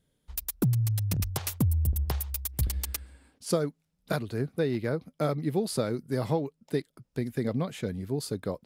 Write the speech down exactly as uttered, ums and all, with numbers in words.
So that'll do. There you go. Um, you've also, the whole th- big thing I've not shown you, you've also got